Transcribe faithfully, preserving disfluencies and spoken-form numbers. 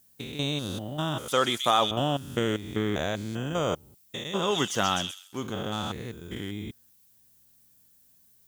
thirty-five in overtime. We're gonna